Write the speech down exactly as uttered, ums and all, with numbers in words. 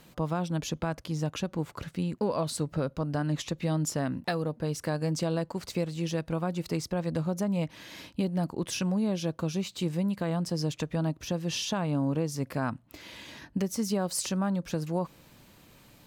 poważne przypadki zakrzepów krwi u osób poddanych szczepionce. Europejska Agencja Leków twierdzi, że prowadzi w tej sprawie dochodzenie, jednak utrzymuje, że korzyści wynikające ze szczepionek przewyższają ryzyka. Decyzja o wstrzymaniu przez Włochy